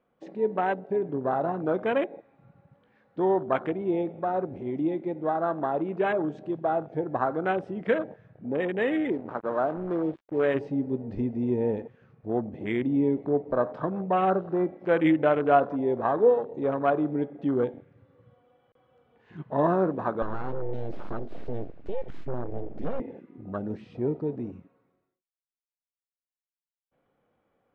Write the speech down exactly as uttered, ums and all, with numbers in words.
इसके बाद फिर दोबारा न करें। तो बकरी एक बार भेड़िए के द्वारा मारी जाए, उसके बाद फिर भागना सीखे? नहीं नहीं, भगवान ने उसको ऐसी बुद्धि दी है, वो भेड़िए को प्रथम बार देखकर ही डर जाती है, भागो ये हमारी मृत्यु है। और भगवान ने सबसे तीक्ष्ण बुद्धि मनुष्य को दी।